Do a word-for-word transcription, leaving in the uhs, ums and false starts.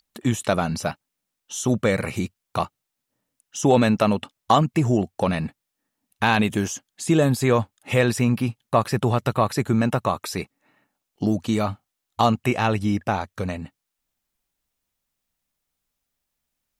ystävänsä, Superhikka. Suomentanut Antti Hulkkonen. Äänitys Silensio, Helsinki kaksituhattakaksikymmentäkaksi. Lukija Antti L J Pääkkönen.